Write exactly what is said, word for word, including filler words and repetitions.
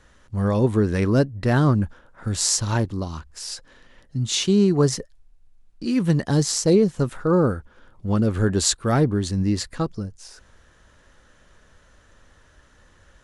Moreover, they let down her side locks, and she was even as saith of her one of her describers in these couplets.